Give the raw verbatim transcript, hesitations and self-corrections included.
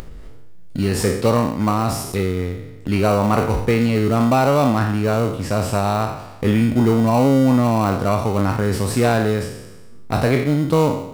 y el sector más eh, ligado a Marcos Peña y Durán Barba, más ligado quizás a el vínculo uno a uno, al trabajo con las redes sociales. ¿Hasta qué punto